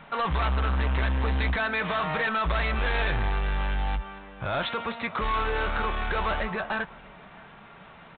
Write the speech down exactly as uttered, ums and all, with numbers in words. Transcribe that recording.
Ловато рассекать пустяками во время войны. А что пустяковее хрупкого эго арт